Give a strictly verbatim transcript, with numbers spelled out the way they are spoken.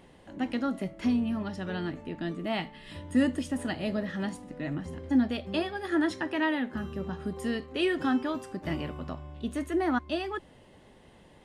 だけど絶対に日本語は喋らないっていう感じでずっとひたすら英語で話しててくれました。なので英語で話しかけられる環境が普通っていう環境を作ってあげること。いつつめは英語